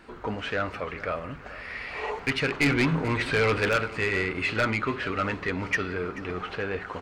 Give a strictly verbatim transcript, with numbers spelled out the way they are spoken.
cómo se han fabricado, ¿no? Richard Irving, un historiador del arte islámico, que seguramente muchos de, de ustedes